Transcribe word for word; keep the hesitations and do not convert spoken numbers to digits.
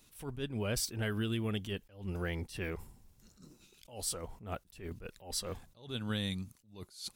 Forbidden West, and I really want to get Elden Ring too. Also, not two, but also. Elden Ring looks